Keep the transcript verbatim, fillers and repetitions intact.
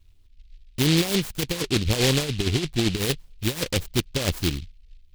Inline স্কেটৰ উদ্ভাৱনৰ বহু পূৰ্বে ইয়াৰ অস্তিত্ব আছিল।